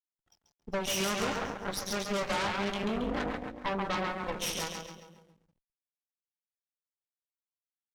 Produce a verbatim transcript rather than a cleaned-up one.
De jove es traslladà a Irlanda, on va néixer.